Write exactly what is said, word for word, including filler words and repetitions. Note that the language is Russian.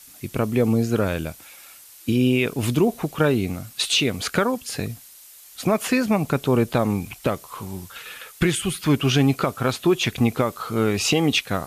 и проблемы Израиля. И вдруг Украина. С чем? С коррупцией? С нацизмом, который там так присутствует уже не как росточек, не как семечко,